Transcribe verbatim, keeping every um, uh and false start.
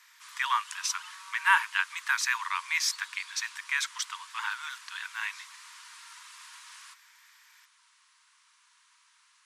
tilanteessa me nähdään, mitä seuraa mistäkin ja sitten keskustelut vähän yltyy ja näin. Niin